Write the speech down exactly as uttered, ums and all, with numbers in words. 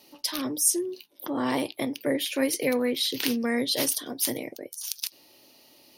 Thomson Fly and First Choice Airways should be merged as Thomson Airways.